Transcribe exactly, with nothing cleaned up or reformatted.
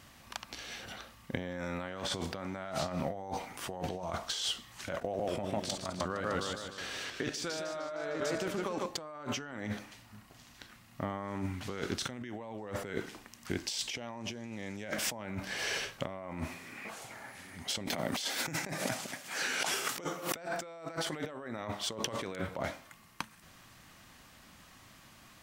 And I also have done that on all four blocks at all points on the race. It's, uh, it's a difficult uh, journey, um, but it's going to be well worth it. It's challenging and yet fun um, sometimes. But that, uh, that's what I got right now, so I'll talk to you later. Bye.